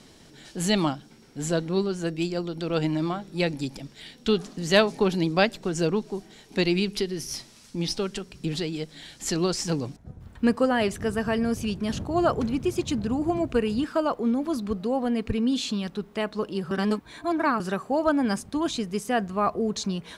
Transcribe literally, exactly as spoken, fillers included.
Зима. Задуло, завіяло, дороги нема, як дітям. Тут взяв кожний батько за руку, перевів через місточок і вже є село з селом. Миколаївська загальноосвітня школа у дві тисячі другому переїхала у новозбудоване приміщення. Тут тепло і гарно. Вона розрахована на сто шістдесят два учні.